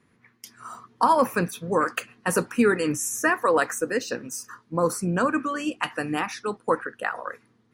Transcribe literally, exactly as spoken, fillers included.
Oliphant's work has appeared in several exhibitions, most notably at the National Portrait Gallery.